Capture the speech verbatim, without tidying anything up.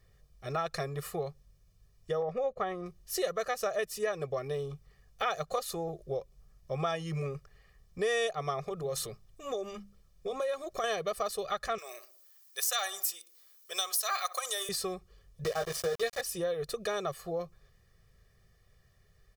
anaa kandifoɔ. Yɛwɔ ho kwan sɛ yɛbɛkasa atia nnebɔne a ɛkɔ so wɔ ɔman yi mu ne amanhodoɔ so. Mmom, wɔma yɛn ho kwan a yɛbɛfa so aka no. De saa nti, menam saa akwanya yi so de adesɛdeɛ kɛseɛ reto Ghanafoɔ